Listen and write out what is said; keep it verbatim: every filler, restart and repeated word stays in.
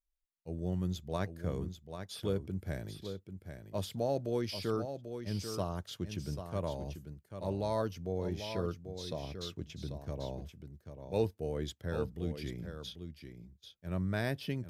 A woman's black a coat, woman's black slip, coat, and panties, slip and panties, a small boy's shirt small boy's and shirt socks which have been cut off, been cut a off. large boy's a large shirt boy's and socks shirt which have been cut off, which have been cut off. Both boys pair Both of blue jeans, pair of blue jeans, and a matching and